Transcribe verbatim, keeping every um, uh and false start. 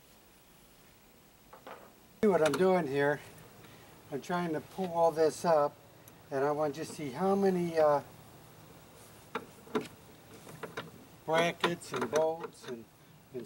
What I'm doing here, I'm trying to pull all this up, and I want you to see how many uh, brackets and bolts and, and